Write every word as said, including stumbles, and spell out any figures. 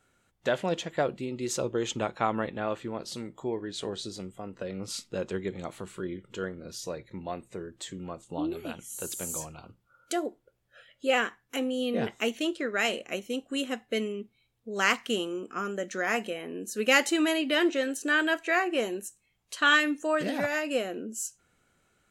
definitely check out D and D celebration dot com right now if you want some cool resources and fun things that they're giving out for free during this like month or two month long nice. event that's been going on. Dope. Yeah, I mean, yeah. I think you're right. I think we have been lacking on the dragons. We got too many dungeons, not enough dragons. Time for the yeah. dragons.